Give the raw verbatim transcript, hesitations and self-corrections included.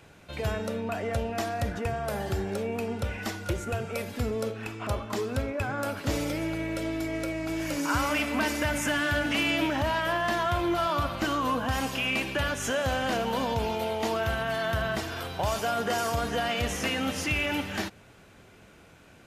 Kan mak yang ngajari Islam itu hakul yakin. Alif bata salim Allah Tuhan kita semua. Odal dan ojai sin sin